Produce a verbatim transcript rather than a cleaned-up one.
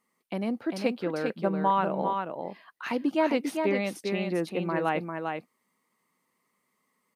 and in particular, and in particular the, model, the model, I began to I began experience, experience changes, changes in my life. In my life.